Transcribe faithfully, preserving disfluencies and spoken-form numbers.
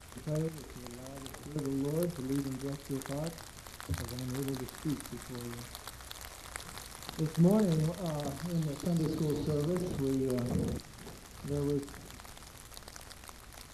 pray that you allow the Spirit of the Lord to lead and direct your thoughts as I'm able to speak before you. This morning uh, in the Sunday school service, we uh, there was